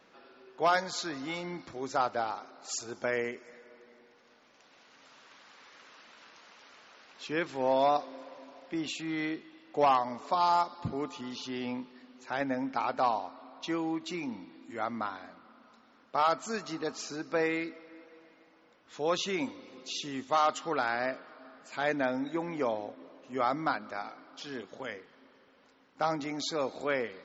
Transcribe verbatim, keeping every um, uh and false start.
观世音菩萨的慈悲。学佛必须广发菩提心，才能达到究竟圆满。把自己的慈悲佛性启发出来，才能拥有圆满的智慧。当今社会